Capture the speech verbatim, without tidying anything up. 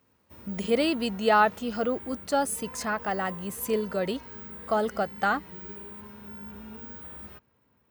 धेरै विद्यार्थीहरू उच्च शिक्षाका लागि सिलगढी, कलकत्ता